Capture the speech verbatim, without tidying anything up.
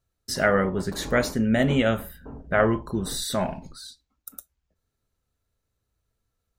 This era was expressed in many of Baruch's songs.